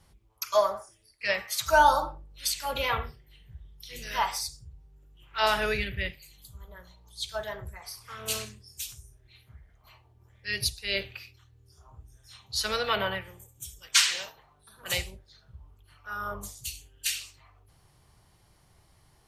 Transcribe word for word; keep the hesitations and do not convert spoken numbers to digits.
On. Go. Scroll. Just scroll down. And okay. Press. Uh, who are we going to pick? Oh, I know. Scroll down and press. Um, let's pick... Some of them are not even, like, yeah, unable. Um...